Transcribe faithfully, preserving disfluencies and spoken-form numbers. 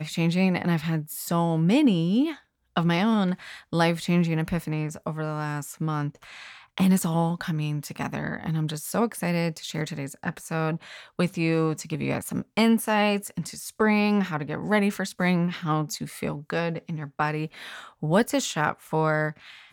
life-changing, and I've had so many of my own life-changing epiphanies over the last month, and it's all coming together. And I'm just so excited to share today's episode with you, to give you guys some insights into spring, how to get ready for spring, how to feel good in your body, what to shop for,